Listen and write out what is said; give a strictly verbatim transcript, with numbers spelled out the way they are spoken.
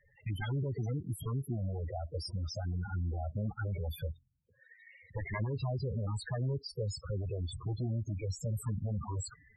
Die andere Fronten gab es nach seinen Angaben Angriffe. Der Kreml teilte in Moskau mit, dass Präsident Putin die gestern von ihm aus